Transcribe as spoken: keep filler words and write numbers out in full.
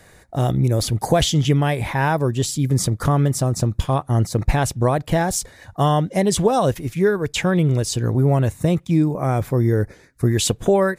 um, you know, some questions you might have, or just even some comments on some po- on some past broadcasts. Um, and as well, if, if you're a returning listener, we want to thank you uh, for your for your support.